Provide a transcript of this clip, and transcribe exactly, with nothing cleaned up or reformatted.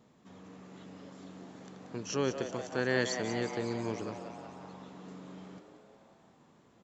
джой ты повторяешься мне это не нужно